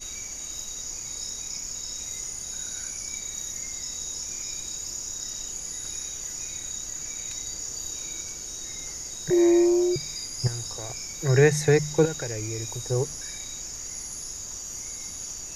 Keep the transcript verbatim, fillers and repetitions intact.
うーん、なんか、俺は末っ子だから言えること